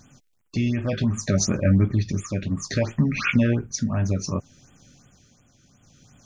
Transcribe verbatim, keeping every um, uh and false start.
Die Rettungsgasse ermöglicht es Rettungskräften, schnell zum Einsatz